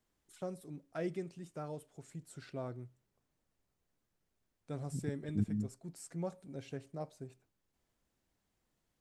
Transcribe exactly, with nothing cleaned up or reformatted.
pflanzt, um eigentlich daraus Profit zu schlagen. Dann hast du ja im Endeffekt was Gutes gemacht mit einer schlechten Absicht.